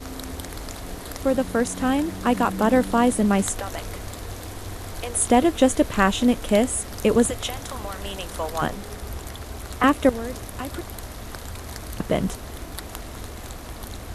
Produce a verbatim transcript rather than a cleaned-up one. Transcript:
For the first time, I got butterflies in my stomach. Instead of just a passionate kiss, it was a gentle, more meaningful one. Afterward, I pre- happened.